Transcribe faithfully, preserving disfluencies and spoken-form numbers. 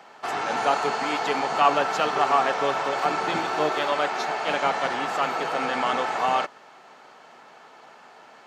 गंगा के बीच ये मुकाबला चल रहा है दोस्तों। अंतिम दो गेंदों में छक्के लगाकर ईशान किशन ने मानो भार